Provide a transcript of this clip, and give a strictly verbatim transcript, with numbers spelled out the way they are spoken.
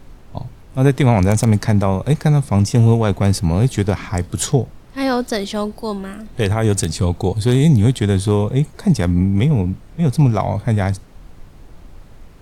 哦，那在订房网站上面看到，哎，看到房间或外观什么，觉得还不错。它有整修过吗？对，它有整修过，所以你会觉得说，哎，看起来没有没有这么老，看起来